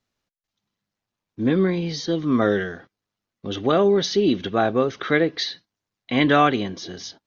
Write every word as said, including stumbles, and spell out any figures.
"Memories of Murder" was well received by both critics and audiences.